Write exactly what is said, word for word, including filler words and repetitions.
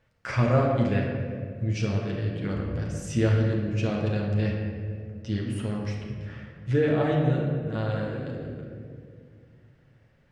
Kara ile mücadele ediyorum ben. Siyah ile mücadelem ne diye bir sormuştum. Ve aynı e,